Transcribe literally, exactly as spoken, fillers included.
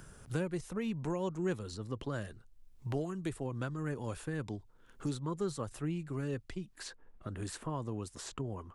There be three broad rivers of the plain, born before memory or fable, whose mothers are three grey peaks, and whose father was the storm.